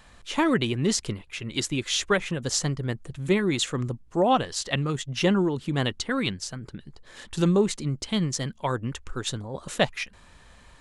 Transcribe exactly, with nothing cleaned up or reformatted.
Charity in this connection is the expression of a sentiment that varies from the broadest and most general humanitarian sentiment to the most intense and ardent personal affection.